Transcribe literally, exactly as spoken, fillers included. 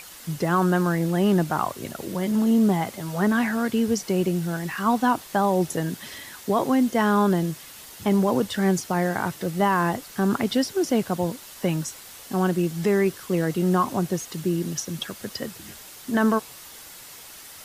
down memory lane about, you know, when we met and when I heard he was dating her and how that felt and what went down and and what would transpire after that. Um, I just want to say a couple things. I want to be very clear. I do not want this to be misinterpreted. Number